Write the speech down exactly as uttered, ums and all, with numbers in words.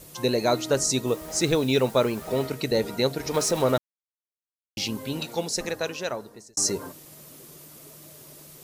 Os delegados da sigla se reuniram para o encontro que deve, dentro de uma semana, Xi Jinping como secretário-geral do P C C.